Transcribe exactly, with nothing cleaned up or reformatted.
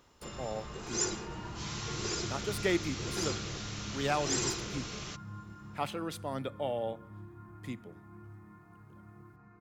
all people. Not just gay people. This is a reality of just the people. How should I respond to all people?